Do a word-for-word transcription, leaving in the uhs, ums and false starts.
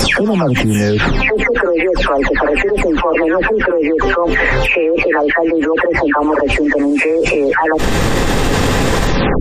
Hola Martínez. Este proyecto al que se refiere este informe no es el proyecto que el alcalde y yo presentamos recientemente eh, a la...